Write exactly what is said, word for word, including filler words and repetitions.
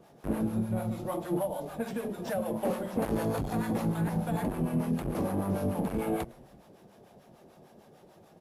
Run through halls and still teleport. Back, back.